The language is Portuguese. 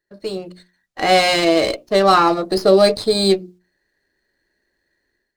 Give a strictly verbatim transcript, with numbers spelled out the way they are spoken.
Assim, é, sei lá, uma pessoa que